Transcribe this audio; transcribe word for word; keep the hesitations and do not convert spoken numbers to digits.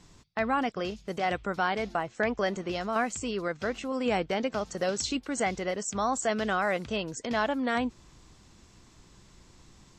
Ironically, the data provided by Franklin to the M R C were virtually identical to those she presented at a small seminar in Kings in autumn nineteen